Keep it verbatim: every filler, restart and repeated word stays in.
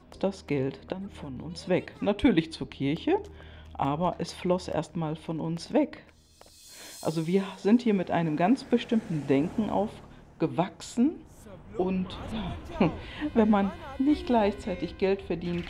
das Geld dann von uns weg. Natürlich zur Kirche, aber es floss erstmal von uns weg. Also wir sind hier mit einem ganz bestimmten Denken aufgewachsen und ja, wenn man nicht gleichzeitig Geld verdienen